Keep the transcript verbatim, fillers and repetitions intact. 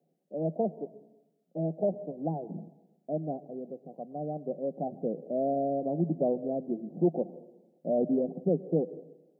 a cost, a cost of life, and a Doctor Nayan, the air castle, Mahmoud Baumia, his focus, the express